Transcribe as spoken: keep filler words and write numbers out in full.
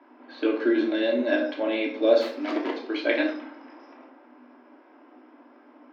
Still cruising in at twenty plus nautical per second.